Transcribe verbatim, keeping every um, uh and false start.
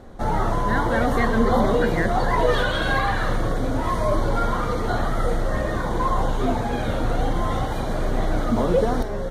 Well, that'll get them to come over here. Motor down.